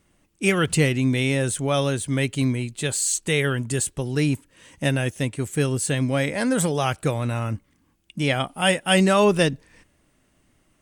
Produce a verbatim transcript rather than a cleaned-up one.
irritating me as well as making me just stare in disbelief. And I think you'll feel the same way. And there's a lot going on. Yeah, I, I know that